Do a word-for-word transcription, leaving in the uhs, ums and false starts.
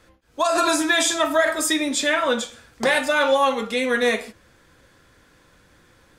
Welcome to this edition of Reckless Eating Challenge. Matt Zion along with Gamer Nick.